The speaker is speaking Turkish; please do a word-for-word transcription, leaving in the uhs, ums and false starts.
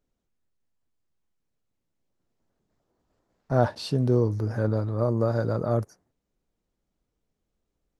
Heh, şimdi oldu helal. Vallahi helal. Artık